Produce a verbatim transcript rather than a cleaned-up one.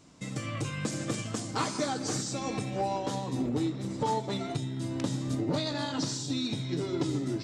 I got someone waiting for me when I see her.